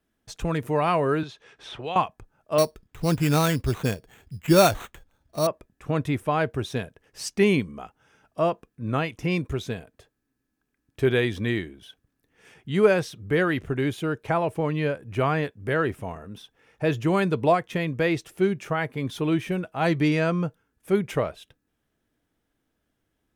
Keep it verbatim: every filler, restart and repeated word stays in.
twenty-four hours, swap up twenty-nine percent, just up twenty-five percent, steam up nineteen percent. Today's news. U S berry producer California Giant Berry Farms has joined the blockchain-based food tracking solution I B M Food Trust.